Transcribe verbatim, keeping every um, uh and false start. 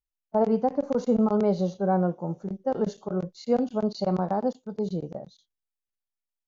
Per evitar que fossin malmeses durant el conflicte, les col·leccions van ser amagades protegides.